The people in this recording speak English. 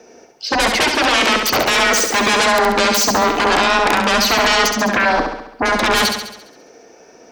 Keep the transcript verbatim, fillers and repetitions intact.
He matriculated to Addis Ababa University in Ann Arbor, West Bengal, Northwest